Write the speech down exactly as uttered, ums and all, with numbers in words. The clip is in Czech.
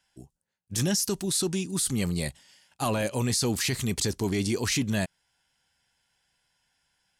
Dnes to působí úsměvně, ale ony jsou všechny předpovědi ošidné.